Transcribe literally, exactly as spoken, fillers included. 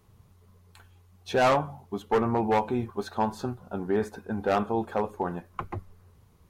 Chow was born in Milwaukee, Wisconsin and raised in Danville, California.